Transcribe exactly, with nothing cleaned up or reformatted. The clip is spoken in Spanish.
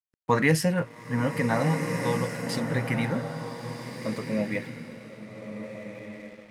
Podría ser, primero que nada, todo lo que siempre he querido, tanto como viajar.